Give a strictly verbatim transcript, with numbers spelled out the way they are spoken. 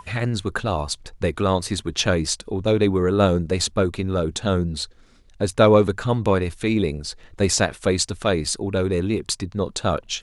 Hands were clasped, their glances were chaste. Although they were alone, they spoke in low tones. As though overcome by their feelings, they sat face to face, although their lips did not touch.